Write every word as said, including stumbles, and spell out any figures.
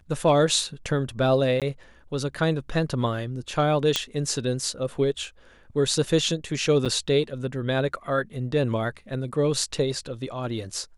The farce, termed ballet, was a kind of pantomime, the childish incidents of which were sufficient to show the state of the dramatic art in Denmark and the gross taste of the audience.